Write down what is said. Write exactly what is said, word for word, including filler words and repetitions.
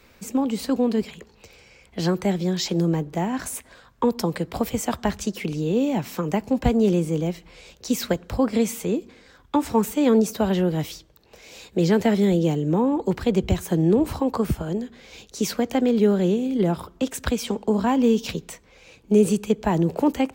du second degré. J'interviens chez Nomade d'Ars en tant que professeur particulier afin d'accompagner les élèves qui souhaitent progresser en français et en histoire et géographie. Mais j'interviens également auprès des personnes non francophones qui souhaitent améliorer leur expression orale et écrite. N'hésitez pas à nous contacter